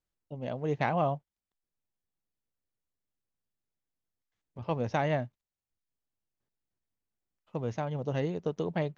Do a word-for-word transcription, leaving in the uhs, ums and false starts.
mẹ ông có đi khám không? Mà không hiểu sao nha, không hiểu sao nhưng mà tôi thấy tôi tôi cũng hay